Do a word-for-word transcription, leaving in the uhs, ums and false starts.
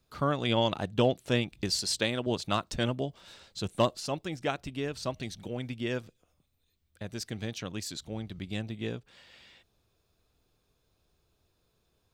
currently on, I don't think is sustainable. It's not tenable. So th- something's got to give. Something's going to give at this convention, or at least it's going to begin to give.